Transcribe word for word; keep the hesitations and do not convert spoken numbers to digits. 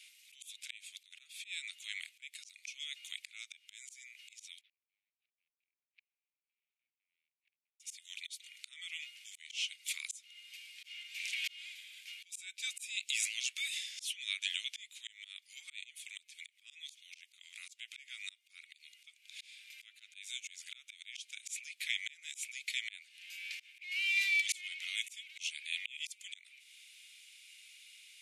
Ovo tri fotografije na kojima je prikazan čovjek koji krade benzin iz auta. Sa sigurnosnom kamerom u više faze. Posjetioci izložbe su mladi ljudi kojima ovaj informativni pano služi kao razbibriga na par minuta, pa kada izađu iz zgrade vrište slikaj mene, slikaj mene. Po svojoj prilici želja im je ispunjena.